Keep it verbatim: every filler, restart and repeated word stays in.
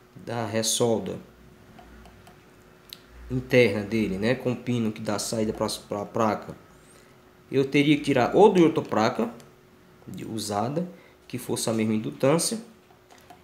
da ressolda interna dele, né, com o pino que dá saída para a placa, eu teria que tirar ou de outra placa usada que fosse a mesma indutância,